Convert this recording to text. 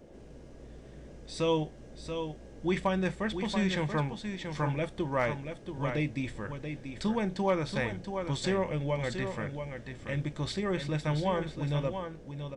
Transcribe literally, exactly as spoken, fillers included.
So, so we find the first we position the first from position from left to right, from left to right where they differ. Where they differ. Two and two are the two same, but zero and one are different. And, one are different. And because zero is less than one, we know that one, we know that